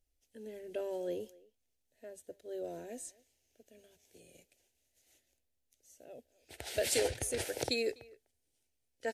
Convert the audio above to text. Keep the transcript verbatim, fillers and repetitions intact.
And their dolly has the blue eyes, but they're not big. So, but she looks super cute.